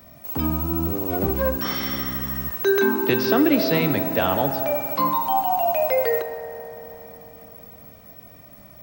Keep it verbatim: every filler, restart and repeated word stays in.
Did somebody say McDonald's?